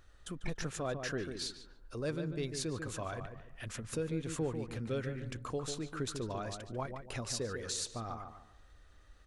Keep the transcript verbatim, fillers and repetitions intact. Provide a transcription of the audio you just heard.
were petrified trees, eleven being silicified, and from thirty to forty converted into coarsely crystallized white calcareous spar.